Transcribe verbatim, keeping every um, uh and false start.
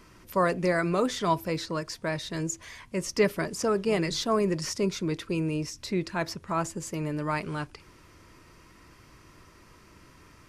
For their emotional facial expressions, it's different. So again, it's showing the distinction between these two types of processing in the right and left.